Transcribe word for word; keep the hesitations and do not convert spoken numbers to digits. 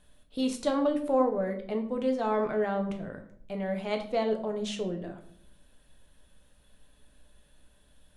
He stumbled forward and put his arm around her, and her head fell on his shoulder.